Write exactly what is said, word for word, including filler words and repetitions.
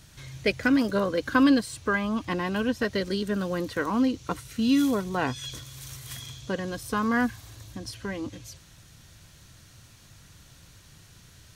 They come and go. They come in the spring, and I notice that they leave in the winter. Only a few are left. But in the summer and spring, it's